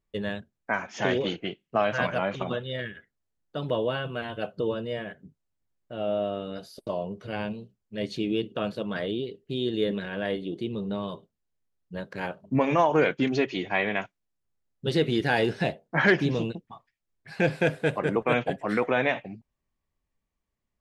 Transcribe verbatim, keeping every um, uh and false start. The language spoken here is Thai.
นะ อ่าใช่ตัวพี่พี่เล่าให้ฟังหน่อยมากับเล่าให้ฟังหน่อยตัวเนี่ยต้องบอกว่ามากับตัวเนี่ยเอ่อสองครั้งในชีวิตตอนสมัยพี่เรียนมหาลัยอยู่ที่เมืองนอกนะครับ เมืองนอกด้วยเหรอพี่ไม่ใช่ผีไทยด้วยนะไม่ใช่ผีไทยด้วยเฮ้ยที่เมืองนอก ขนลุกแล้วผมขนลุกแล้วเนี่ยผม